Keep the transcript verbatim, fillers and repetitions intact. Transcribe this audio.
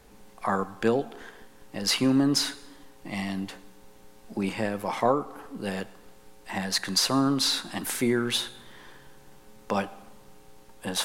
are built as humans, and we have a heart that has concerns and fears, but as